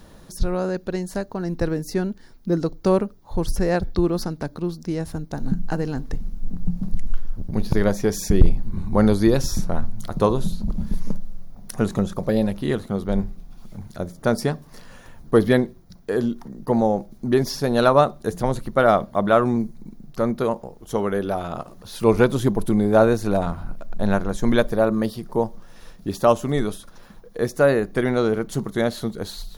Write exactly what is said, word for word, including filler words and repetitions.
Nuestra rueda de prensa con la intervención del doctor José Arturo Santa Cruz Díaz Santana. Adelante. Muchas gracias y buenos días a, a todos, a los que nos acompañan aquí, a los que nos ven a distancia. Pues bien, el, como bien se señalaba, estamos aquí para hablar un tanto sobre la, los retos y oportunidades de la, en la relación bilateral México y Estados Unidos. Este término de retos y oportunidades es, es